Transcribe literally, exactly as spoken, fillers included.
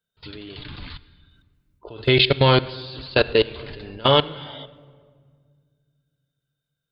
the quotation marks, set that equal to none.